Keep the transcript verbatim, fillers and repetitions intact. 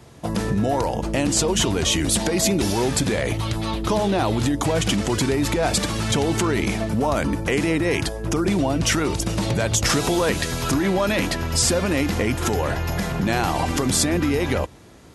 Moral and social issues facing the world today. Call now with your question for today's guest. Toll free, one eight eight eight, three one, truth. That's eight eight eight, three one eight, seven eight eight four. Now, from San Diego,